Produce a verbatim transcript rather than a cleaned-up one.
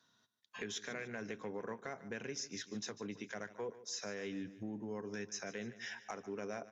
Euskararen aldeko borroka, berriz, Hizkuntza Politikarako Sailburuordetzaren ardura da